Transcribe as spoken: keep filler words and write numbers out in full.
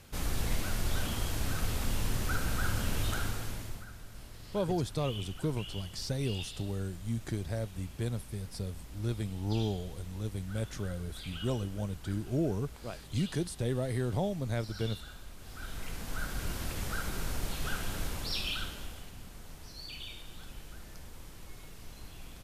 Well, I've always thought it was equivalent to like sales, to where you could have the benefits of living rural and living metro if you really wanted to, or right. you could stay right here at home and have the benefit.